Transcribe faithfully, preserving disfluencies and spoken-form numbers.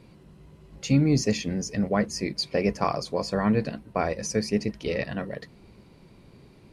Two musicians in white suits play guitars while surrounded by associated gear and a red